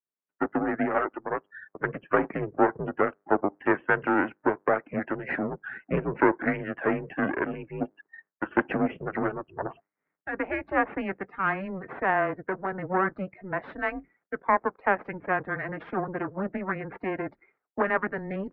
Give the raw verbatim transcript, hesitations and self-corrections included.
with the way they are at the minute. I think it's vitally important that that pop-up test centre is brought back here to the show, even for a period of time to alleviate the situation that we're in at the minute. Now, the H S E at the time said that when they were decommissioning the pop-up testing centre, and it's shown that it would be reinstated whenever the need